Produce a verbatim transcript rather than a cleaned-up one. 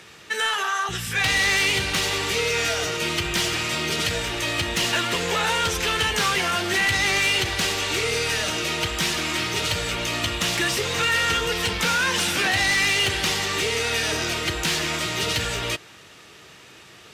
In the Hall of Fame, yeah. And the world's gonna know your name, yeah. Cause you burn with the burst flame, yeah.